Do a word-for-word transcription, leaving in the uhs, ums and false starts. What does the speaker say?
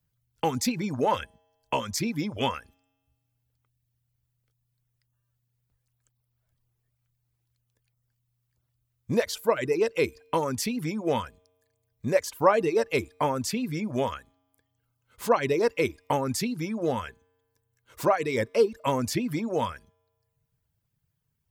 On T V One. On T V One. Next Friday at eight on T V One. Next Friday at eight on T V One. Friday at eight on T V One. Friday at eight on T V One.